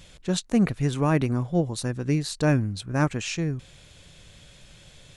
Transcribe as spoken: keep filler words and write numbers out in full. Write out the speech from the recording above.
Just think of his riding a horse over these stones without a shoe.